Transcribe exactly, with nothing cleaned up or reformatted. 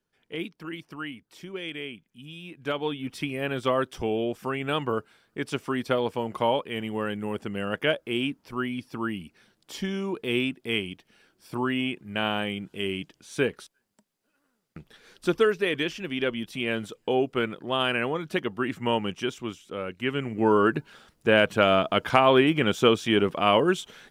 eight three three, two eight eight, E W T N is our toll-free number. It's a free telephone call anywhere in North America, eight three three, two eight eight, three nine eight six. It's a Thursday edition of E W T N's Open Line, and I want to take a brief moment. Just was uh, given word that uh, a colleague and associate of ours